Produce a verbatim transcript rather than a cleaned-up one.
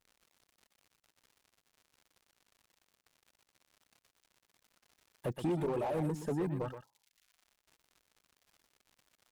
أكيد هو العيل لسه بيكبر.